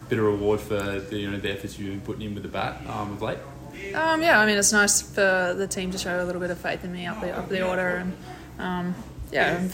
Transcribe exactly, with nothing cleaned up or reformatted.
bit of reward for the, you know, the efforts you've been putting in with the bat um, of late? Um, yeah, I mean, it's nice for the team to show a little bit of faith in me up the, up the order. And um, yeah,